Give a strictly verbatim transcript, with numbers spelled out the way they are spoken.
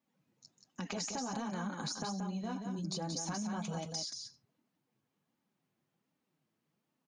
Aquesta barana està unida mitjançant merlets.